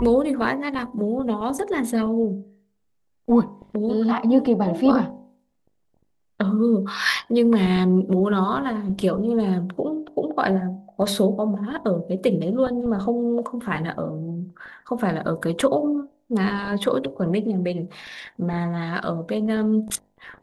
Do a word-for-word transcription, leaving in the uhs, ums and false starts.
Bố thì hóa ra là bố nó rất là giàu. Ui, Bố lại như kịch bản phim à? ừ nhưng mà bố nó là kiểu như là cũng cũng gọi là có số có má ở cái tỉnh đấy luôn, nhưng mà không không phải là ở không phải là ở cái chỗ là chỗ Quảng Ninh nhà mình, mà là ở bên